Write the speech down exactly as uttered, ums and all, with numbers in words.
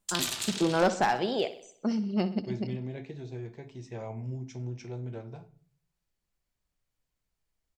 Ah, y tú no lo sabías. Pues mira, mira que yo sabía que aquí se da mucho, mucho la esmeralda.